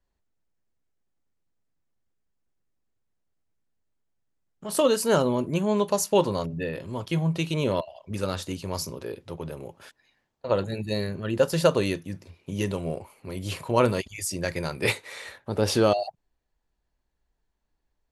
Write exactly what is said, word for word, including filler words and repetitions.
まあ、そうですね。あの、日本のパスポートなんで、まあ、基本的にはビザなしで行けますので、どこでも。だから全然、まあ、離脱したといえ言いえども、まあ、イギ困るのはイギリス人だけなんで、私は